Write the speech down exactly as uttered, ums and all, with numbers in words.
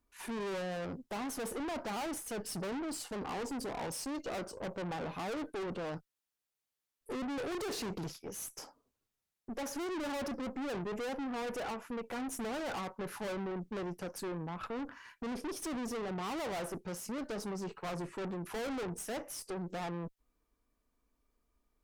für das, was immer da ist, selbst wenn es von außen so aussieht, als ob er mal halb oder eben unterschiedlich ist. Das werden wir heute probieren. Wir werden heute auf eine ganz neue Art eine Vollmond-Meditation machen. Nämlich nicht so, wie sie normalerweise passiert, dass man sich quasi vor den Vollmond setzt und dann